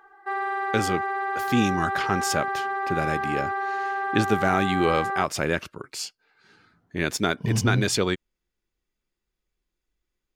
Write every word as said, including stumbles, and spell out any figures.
as a theme or a concept to that idea is the value of outside experts. You know, it's not, mm-hmm. it's not necessarily